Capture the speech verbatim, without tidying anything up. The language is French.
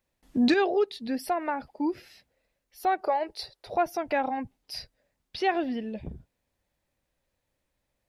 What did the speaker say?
deux route de Saint-Marcouf, cinquante, trois cent quarante, Pierreville